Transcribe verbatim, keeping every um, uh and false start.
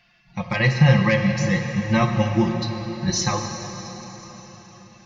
Aparece en el remix de "Knock on Wood" de Southport.